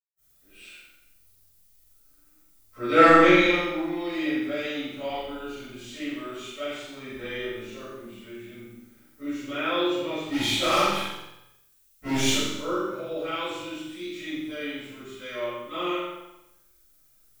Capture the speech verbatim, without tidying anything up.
For there are many unruly and vain talkers and deceivers, especially they of the circumcision, whose mouths must be stopped, who subvert whole houses, teaching things which they ought not,